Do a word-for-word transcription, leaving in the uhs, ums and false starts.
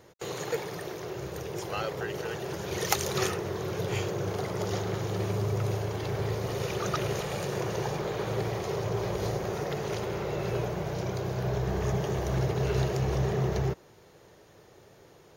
Smile pretty for the camera.